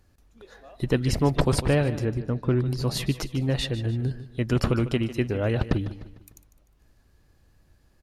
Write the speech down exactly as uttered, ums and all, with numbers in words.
L'établissement prospère et des habitants colonisent ensuite Innishannon et d'autres localités de l'arrière-pays.